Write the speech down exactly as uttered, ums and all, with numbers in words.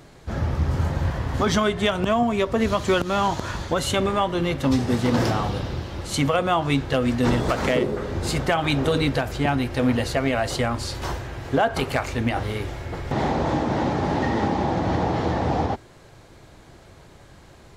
Moi j'ai envie de dire non, il n'y a pas d'éventuellement. Moi si à un moment donné tu as envie de baiser Ménard, si vraiment tu as envie de donner le paquet, si tu as envie de donner ta fière et que tu as envie de la servir à la science, là tu écartes le merdier.